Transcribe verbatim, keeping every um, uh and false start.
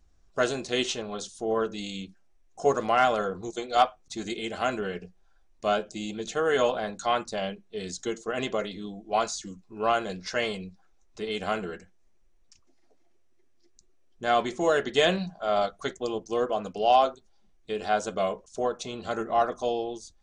presentation was for the quarter miler moving up to the eight hundred, but the material and content is good for anybody who wants to run and train the eight hundred. Now, before I begin, a quick little blurb on the blog. It has about fourteen hundred articles.